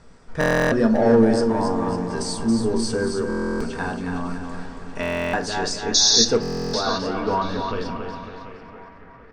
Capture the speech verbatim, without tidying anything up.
I'm always on this Google server which had me on, and that's just, it's, it's a while that you go on and play something.